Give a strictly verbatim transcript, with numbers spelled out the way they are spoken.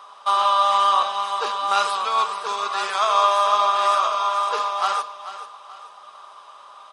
مظلوم بود یا